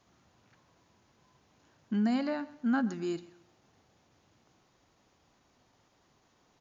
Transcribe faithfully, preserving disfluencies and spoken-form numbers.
неля на дверь